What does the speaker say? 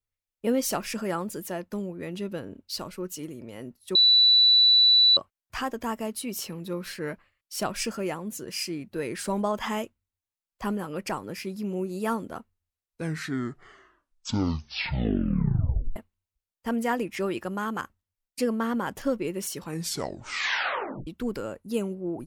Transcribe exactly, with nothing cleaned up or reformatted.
因为小诗和杨子在《动物园》这本小说集里面，就它的大概剧情就是小诗和杨子是一对双胞胎，他们两个长得是一模一样的，但是他们家里只有一个妈妈，这个妈妈特别的喜欢小诗，极度的厌恶